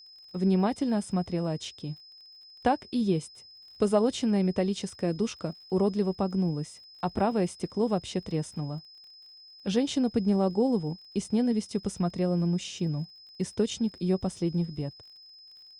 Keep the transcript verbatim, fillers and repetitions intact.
Внимательно осмотрела очки. Так и есть. Позолоченная металлическая дужка уродливо погнулась, а правое стекло вообще треснуло. Женщина подняла голову и с ненавистью посмотрела на мужчину, источник ее последних бед.